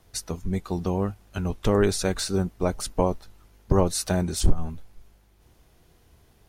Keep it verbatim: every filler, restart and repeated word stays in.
West of Mickledore, a notorious accident black spot, Broad Stand is found.